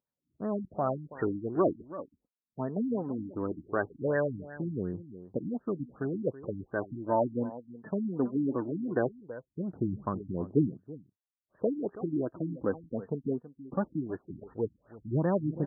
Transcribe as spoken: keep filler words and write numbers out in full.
and climb trees and ropes. I not only enjoy the fresh air and scenery, but also the creative process involved in turning the world around us into functional dreams. So much can be accomplished by simply pushing yourself with whatever you can